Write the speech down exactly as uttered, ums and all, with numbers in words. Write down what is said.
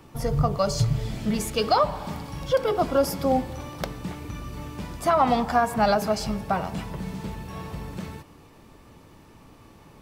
kogoś bliskiego, żeby po prostu cała mąka znalazła się w balonie.